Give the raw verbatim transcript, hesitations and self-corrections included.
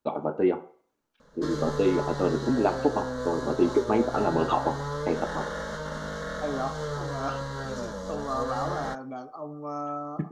gọi vợ Ti không? Thì vợ Ti gọi tôi được bốn mươi lăm phút không? Rồi vợ Ti chụp máy bảo là mượn học không? Hay thật không? Hay đó, không, không bảo là đàn ông